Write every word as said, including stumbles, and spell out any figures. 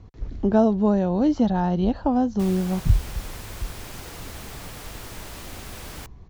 голубое озеро орехово зуево